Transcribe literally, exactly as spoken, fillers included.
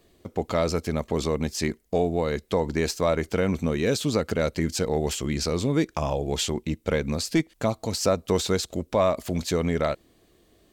pokazati na pozornici ovo je to gdje stvari trenutno jesu za kreativce, ovo su izazovi, a ovo su i prednosti. Kako sad to sve skupa funkcionira?